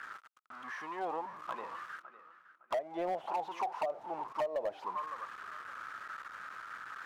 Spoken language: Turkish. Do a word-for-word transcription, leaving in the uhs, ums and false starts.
düşünüyorum. Hani ben Game of Thrones'a çok farklı umutlarla başladım.